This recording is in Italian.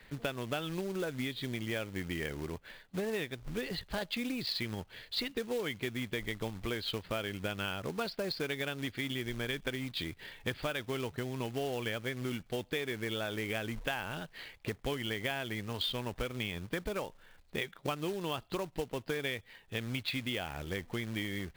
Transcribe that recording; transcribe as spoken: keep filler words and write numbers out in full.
Diventano dal nulla dieci miliardi di euro. Vedete, facilissimo. Siete voi che dite che è complesso fare il denaro. Basta essere grandi figli di meretrici e fare quello che uno vuole, avendo il potere della legalità, che poi legali non sono per niente, però eh, quando uno ha troppo potere eh, micidiale, quindi